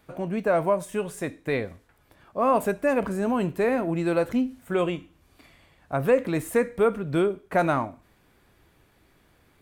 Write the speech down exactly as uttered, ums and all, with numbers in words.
conduite à avoir sur cette terre. Or, cette terre est précisément une terre où l'idolâtrie fleurit, avec les sept peuples de Canaan.